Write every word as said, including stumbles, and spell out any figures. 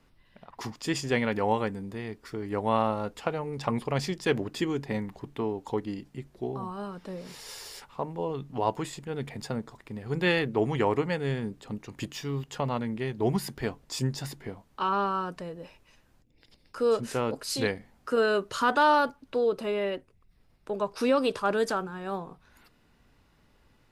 국제시장이라는 영화가 있는데 그 영화 촬영 장소랑 실제 모티브 된 곳도 거기 있고 아, 네. 한번 와보시면 괜찮을 것 같긴 해요. 근데 너무 여름에는 전 좀 비추천하는 게 너무 습해요. 진짜 습해요. 아, 네네. 그 진짜 혹시 네. 그 바다도 되게 뭔가 구역이 다르잖아요.